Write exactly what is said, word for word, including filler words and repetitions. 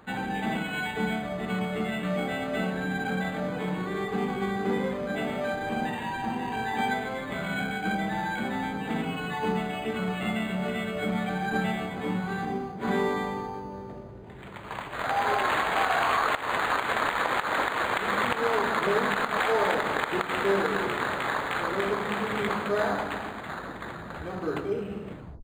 Number eight.